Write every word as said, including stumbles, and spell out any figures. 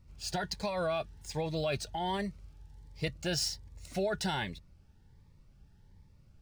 Start the car up, throw the lights on, hit this four times.